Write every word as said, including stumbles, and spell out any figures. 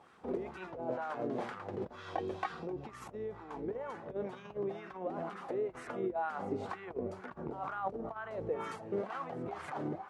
No que sigo meu caminho e no ar que fez que assistiu. Abra um parênteses, não esqueça